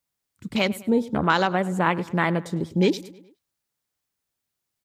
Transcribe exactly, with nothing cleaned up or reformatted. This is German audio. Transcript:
Du kennst mich, normalerweise sage ich nein, natürlich nicht.